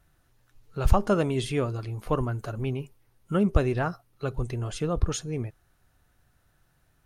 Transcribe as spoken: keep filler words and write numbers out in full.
La falta d'emissió de l'informe en termini no impedirà la continuació del procediment.